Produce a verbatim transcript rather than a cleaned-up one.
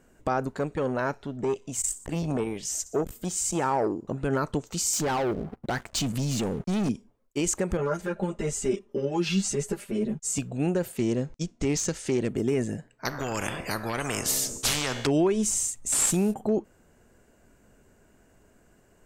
do campeonato de streamers oficial, campeonato oficial da Activision. E esse campeonato vai acontecer hoje, sexta-feira, segunda-feira e terça-feira, beleza? Agora, é agora mesmo. Dia dois, cinco